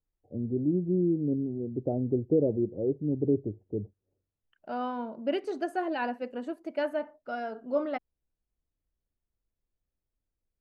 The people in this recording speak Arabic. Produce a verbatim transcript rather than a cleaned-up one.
انجليزي من بتاع انجلترا، بيبقى اسمه بريتش كده. اه بريتش ده سهل على فكرة، شفت كذا ك- جملة.